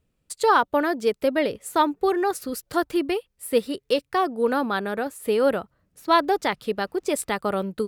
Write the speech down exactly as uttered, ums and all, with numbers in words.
ଶ୍ଚ ଆପଣ ଯେତେବେଳେ ସମ୍ପୂର୍ଣ୍ଣ ସୁସ୍ଥ ଥିବେ, ସେହି ଏକା ଗୁଣମାନର ସେଓର ସ୍ୱାଦ ଚାଖିବାକୁ ଚେଷ୍ଟା କରନ୍ତୁ ।